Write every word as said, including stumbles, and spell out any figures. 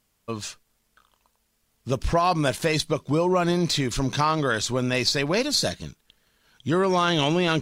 of the problem that Facebook will run into from Congress when they say, wait a second, you're relying only on